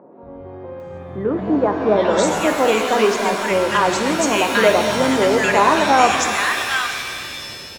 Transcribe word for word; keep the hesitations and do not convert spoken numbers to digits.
Luz y hacia el oeste por el cáliz que ayuda a la floración de esta alga.